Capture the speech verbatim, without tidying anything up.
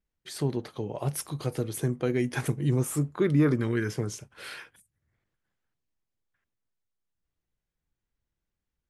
エピソードとかを熱く語る先輩がいたのを今すっごいリアルに思い出しました。